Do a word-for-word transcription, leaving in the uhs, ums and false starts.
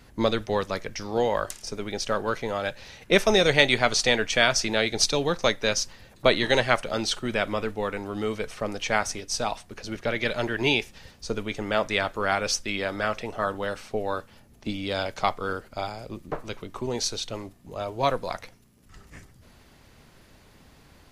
motherboard like a drawer so that we can start working on it. If, on the other hand, you have a standard chassis, now you can still work like this, but you're going to have to unscrew that motherboard and remove it from the chassis itself, because we've got to get it underneath so that we can mount the apparatus, the uh, mounting hardware for the uh, copper uh, liquid cooling system uh, water block.